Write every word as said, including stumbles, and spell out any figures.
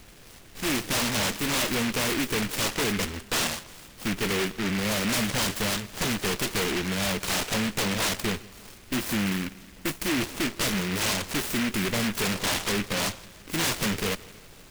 剧团吼，即马应该已经超过两代，是一个有名的漫画家，创作这个有名的卡通动画片。伊是一九四八年吼出生伫咱中华飞盘，即马算起来。